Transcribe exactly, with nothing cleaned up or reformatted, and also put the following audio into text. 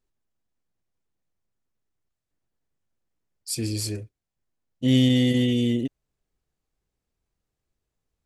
Sí, sí, sí. Y